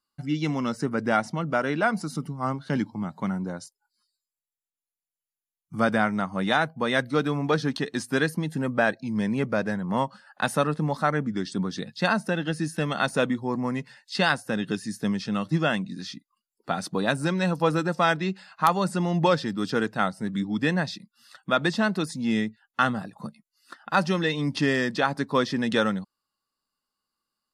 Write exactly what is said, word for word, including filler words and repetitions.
تهویه مناسب و دستمال برای لمس سطوح هم خیلی کمک کننده است. و در نهایت باید یادمون باشه که استرس میتونه بر ایمنی بدن ما اثرات مخربی داشته باشه، چه از طریق سیستم عصبی هورمونی، چه از طریق سیستم شناختی و انگیزشی. پس باید ضمن حفاظت فردی حواسمون باشه دچار ترس بیهوده نشیم و به چند توصیه عمل کنیم، از جمله اینکه جهت کاهش نگرانی